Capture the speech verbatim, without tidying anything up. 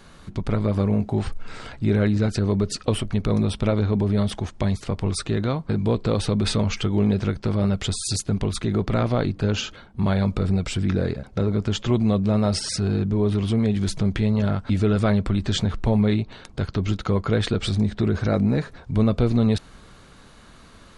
Poprawa warunków i realizacja wobec osób niepełnosprawnych obowiązków państwa polskiego, bo te osoby są szczególnie traktowane przez system polskiego prawa i też mają pewne przywileje. Dlatego też trudno dla nas było zrozumieć wystąpienia i wylewanie politycznych pomyj, tak to brzydko określę, przez niektórych radnych, bo na pewno nie